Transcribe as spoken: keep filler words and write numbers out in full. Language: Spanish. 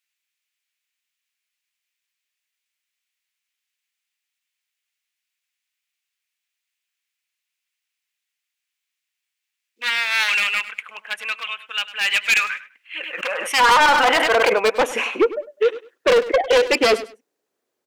No, no, no, porque como casi no conozco la playa, pero si voy a la playa espero que no me pase. Pero es que, este que es